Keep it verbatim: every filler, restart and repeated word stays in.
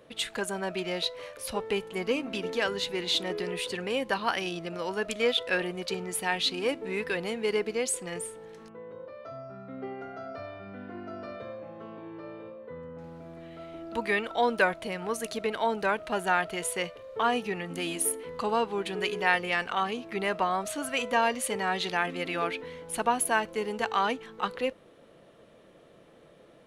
güç kazanabilir. Sohbetleri bilgi alışverişine dönüştürmeye daha eğilimli olabilir. Öğreneceğiniz her şeye büyük önem verebilirsiniz. Bugün on dört Temmuz iki bin on dört Pazartesi. Ay günündeyiz. Kova burcunda ilerleyen ay güne bağımsız ve idealist enerjiler veriyor. Sabah saatlerinde ay Akrep